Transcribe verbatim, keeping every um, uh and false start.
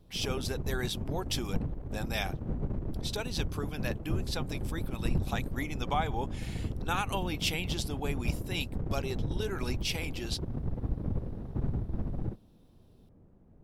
shows that there is more to it than that. Studies have proven that doing something frequently, like reading the Bible, not only changes the way we think, but it literally changes